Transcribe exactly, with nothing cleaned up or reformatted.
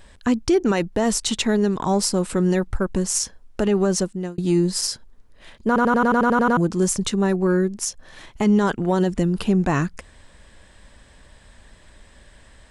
I did my best to turn them also from their purpose, but it was of no use. Not, not, not, not, not, not would listen to my words, and not one of them came back.